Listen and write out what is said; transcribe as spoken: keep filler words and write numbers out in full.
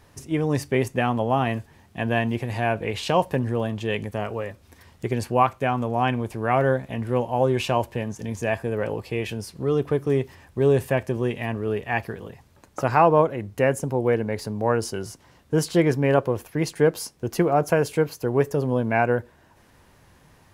It's evenly spaced down the line, and then you can have a shelf pin drilling jig that way. You can just walk down the line with your router and drill all your shelf pins in exactly the right locations really quickly, really effectively, and really accurately. So how about a dead simple way to make some mortises? This jig is made up of three strips. The two outside strips, their width doesn't really matter.